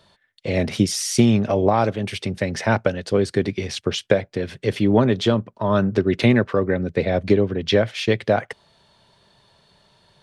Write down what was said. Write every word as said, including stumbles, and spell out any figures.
and he's seeing a lot of interesting things happen. It's always good to get his perspective. If you want to jump on the retainer program that they have, get over to jeff schick dot com.